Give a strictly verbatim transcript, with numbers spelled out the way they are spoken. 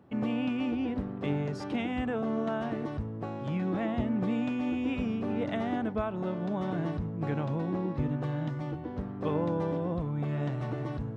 Need is candlelight, you and me, and a bottle of wine. Gonna hold you tonight. Oh.